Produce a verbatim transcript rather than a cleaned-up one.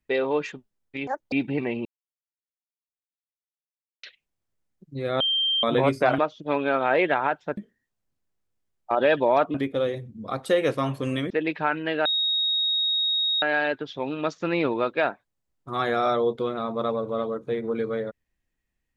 बेहोश भी, भी, भी नहीं। यार अलग ही बहुत प्यारा सॉन्ग सॉन्ग है भाई, राहत फतेह। अरे बहुत दिख रहा है। अच्छा है क्या सॉन्ग सुनने में? अली खान ने गाया है तो सॉन्ग मस्त नहीं होगा क्या? हाँ यार वो तो है, हाँ बराबर बराबर सही बोले भाई।